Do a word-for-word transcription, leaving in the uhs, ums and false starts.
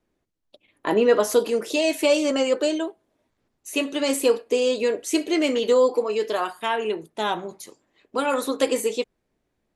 A mí me pasó que un jefe ahí de medio pelo siempre me decía usted, yo siempre me miró como yo trabajaba y le gustaba mucho. Bueno, resulta que ese jefe